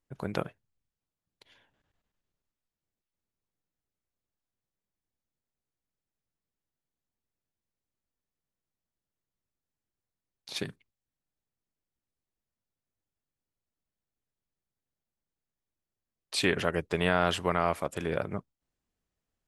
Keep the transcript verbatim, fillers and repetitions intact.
Cuéntame. Sí. Sí, o sea que tenías buena facilidad, ¿no?